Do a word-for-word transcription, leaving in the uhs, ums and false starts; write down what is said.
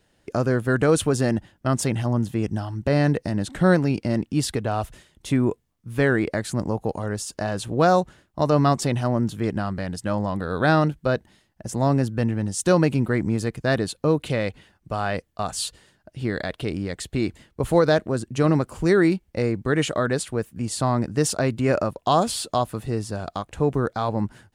The other, Verdoes, was in Mount Saint Helens Vietnam Band and is currently in Iskadaf, two very excellent local artists as well, although Mount Saint Helens Vietnam Band is no longer around, but as long as Benjamin is still making great music, that is okay by us here at K E X P. Before that was Jonah McCleary, a British artist, with the song This Idea of Us off of his uh, October album